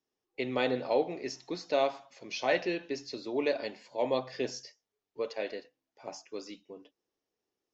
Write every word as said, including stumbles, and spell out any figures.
In meinen Augen ist Gustav vom Scheitel bis zur Sohle ein frommer Christ, urteilte Pastor Sigmund.